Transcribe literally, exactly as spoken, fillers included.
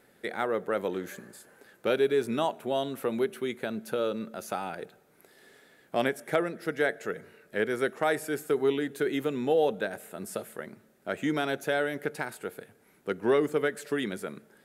the Arab revolutions, but it is not one from which we can turn aside. On its current trajectory, it is a crisis that will lead to even more death and suffering, a humanitarian catastrophe, the growth of extremism,